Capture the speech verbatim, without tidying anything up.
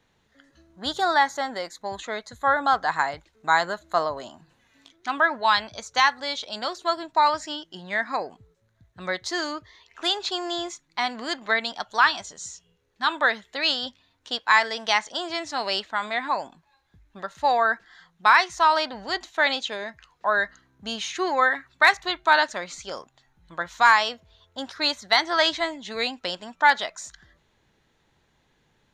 We can lessen the exposure to formaldehyde by the following. Number one, establish a no-smoking policy in your home. Number two, clean chimneys and wood-burning appliances. Number three, keep idling gas engines away from your home. Number four, buy solid wood furniture or be sure pressed wood products are sealed. Number five, increase ventilation during painting projects.